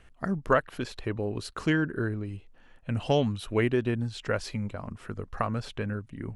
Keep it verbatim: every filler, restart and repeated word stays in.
Our breakfast table was cleared early, and Holmes waited in his dressing gown for the promised interview.